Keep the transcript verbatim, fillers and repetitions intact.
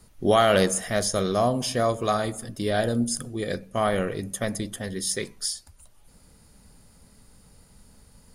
While it has a long shelf life, the items will expire in twenty twenty-six.